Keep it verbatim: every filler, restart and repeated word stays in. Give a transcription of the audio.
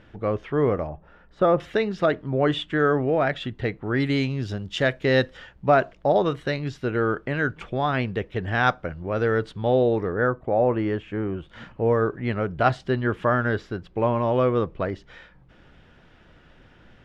We'll go through it all. So things like moisture, we'll actually take readings and check it, but all the things that are intertwined that can happen, whether it's mold or air quality issues or, you know, dust in your furnace that's blowing all over the place,